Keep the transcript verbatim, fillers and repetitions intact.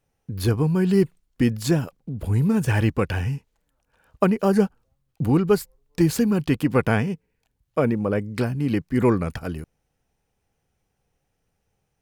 जब मैले पिज्जा भुइँमा झारिपठाएँ अनि अझ भुलवश् त्यसैमा टेकिपठाएँ अनि मलाई ग्लानीले पिरोल्न थाल्यो।